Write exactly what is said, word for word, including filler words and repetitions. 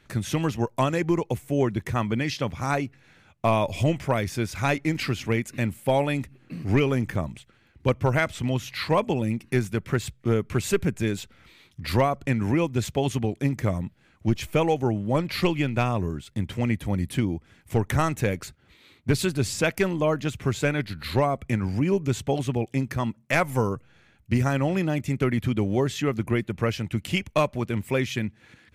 consumers were unable to afford the combination of high uh, home prices, high interest rates, and falling real incomes. But perhaps most troubling is the pre- uh, precipitous drop in real disposable income, which fell over one trillion dollars in twenty twenty-two. For context, this is the second largest percentage drop in real disposable income ever, behind only nineteen thirty-two, the worst year of the Great Depression. To keep up with inflation,